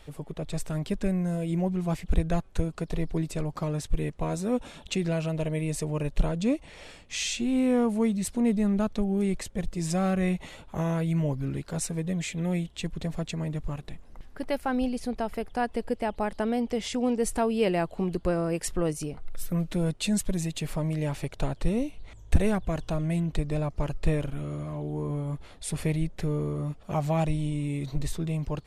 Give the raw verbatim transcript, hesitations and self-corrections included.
A făcut această anchetă, în imobil va fi predat către poliția locală spre pază, cei de la jandarmerie se vor retrage și voi dispune de îndată o expertizare a imobilului, ca să vedem și noi ce putem face mai departe. Câte familii sunt afectate, câte apartamente și unde stau ele acum după explozie? Sunt cincisprezece familii afectate. Trei apartamente de la parter uh, au uh, suferit uh, avarii destul de importante.